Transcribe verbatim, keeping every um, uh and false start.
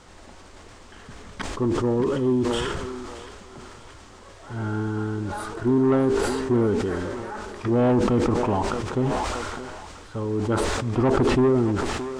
Control H and screenlets. Here it is, wallpaper clock. Okay, so just drop it here and